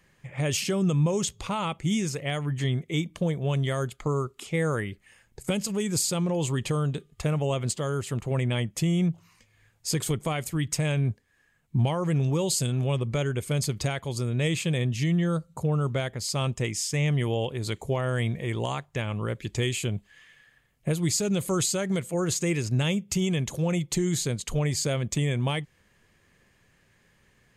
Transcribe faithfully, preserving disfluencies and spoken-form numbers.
has shown the most pop. He is averaging eight point one yards per carry. Defensively, the Seminoles returned ten of eleven starters from twenty nineteen. Six foot five, three ten Marvin Wilson, one of the better defensive tackles in the nation, and junior cornerback Asante Samuel is acquiring a lockdown reputation. As we said in the first segment, Florida State is nineteen and twenty-two since twenty seventeen, and Mike,